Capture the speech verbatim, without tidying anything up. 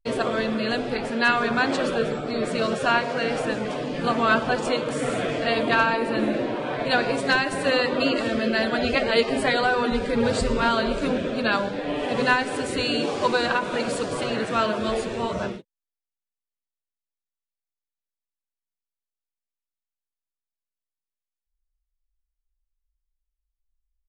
That we're in the Olympics, and now we're in Manchester. You see all the cyclists and a lot more athletics uh, guys, and you know it's nice to meet them. And then when you get there, you can say hello and you can wish them well, and you can, you know, it'd be nice to see other athletes succeed as well, and we'll support them.